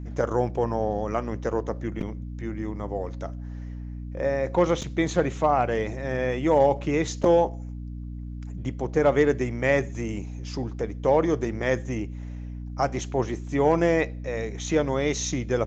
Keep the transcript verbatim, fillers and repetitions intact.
interrompono, l'hanno interrotta più di, più di una volta. Eh, cosa si pensa di fare? Eh, io ho chiesto di poter avere dei mezzi sul territorio, dei mezzi a disposizione, eh, siano essi della